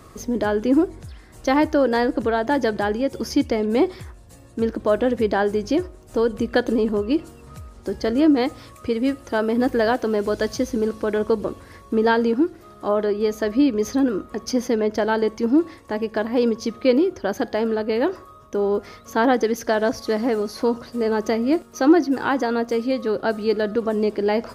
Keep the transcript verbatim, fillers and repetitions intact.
इसमें डाल दी हूँ। चाहे तो नारियल का बुरादा जब डालिए तो उसी टाइम में मिल्क पाउडर भी डाल दीजिए, तो दिक्कत नहीं होगी। तो चलिए, मैं फिर भी थोड़ा मेहनत लगा तो मैं बहुत अच्छे से मिल्क पाउडर को मिला ली हूँ और ये सभी मिश्रण अच्छे से मैं चला लेती हूँ ताकि कढ़ाई में चिपके नहीं, थोड़ा सा टाइम लगेगा। तो सारा जब इसका रस जो है वो सोख लेना चाहिए, समझ में आ जाना चाहिए जो अब ये लड्डू बनने के लायक